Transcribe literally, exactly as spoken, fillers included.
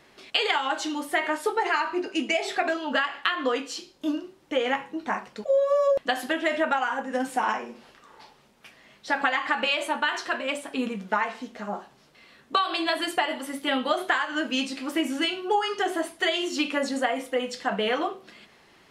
Ele é ótimo, seca super rápido e deixa o cabelo no lugar a noite inteira intacto. Uh! Dá super pra ir pra balada e dançar e chacoalhar a cabeça, bate cabeça e ele vai ficar lá. Bom, meninas, eu espero que vocês tenham gostado do vídeo, que vocês usem muito essas três dicas de usar spray de cabelo.